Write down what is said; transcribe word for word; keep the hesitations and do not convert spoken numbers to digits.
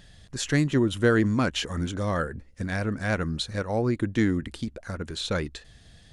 The stranger was very much on his guard, and Adam Adams had all he could do to keep out of his sight.